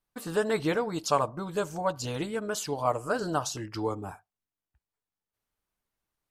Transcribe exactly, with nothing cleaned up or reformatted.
Tafsut d anagraw yettrebbi udabu azzayri ama s uɣerbaz neɣ s leǧwameɛ.